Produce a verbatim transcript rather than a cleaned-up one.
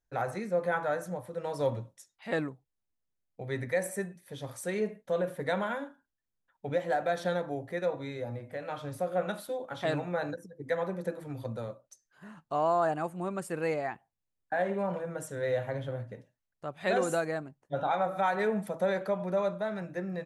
العزيز، هو كريم عبد العزيز المفروض ان هو ظابط، حلو. وبيتجسد في شخصيه طالب في جامعه، وبيحلق بقى شنبه وكده، وبي يعني كانه عشان يصغر نفسه، عشان حلو. هما الناس اللي في الجامعه دول بيتاجروا في المخدرات. اه يعني هو في مهمة سرية يعني. ايوه، مهمه سريه حاجه شبه كده. طب حلو، ده بس جامد. بتعرف بقى عليهم، فطارق كابو دوت بقى من ضمن